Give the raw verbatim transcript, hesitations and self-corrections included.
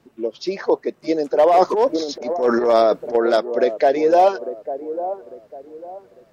los hijos que tienen trabajo y por la, por la precariedad